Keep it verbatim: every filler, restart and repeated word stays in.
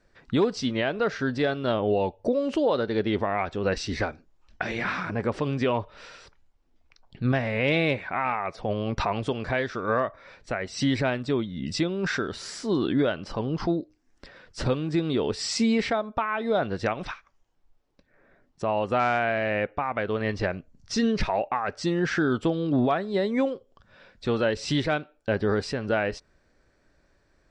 有几年的时间呢，我工作的这个地方啊就在西山。哎呀，那个风景美啊！从唐宋开始，在西山就已经是四院层出，曾经有西山八院的讲法。早在八百多年前，金朝啊，金世宗完颜雍就在西山，呃，就是现在